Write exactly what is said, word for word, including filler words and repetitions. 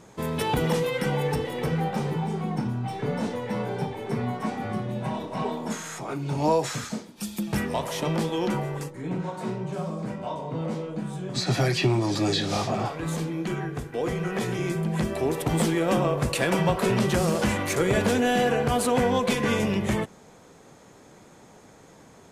Of anne of. Akşam olup gün batınca bu sefer kimi buldun acaba bana? Boynun eğip kurt kuzuya kem bakınca köye döner nazo gelin.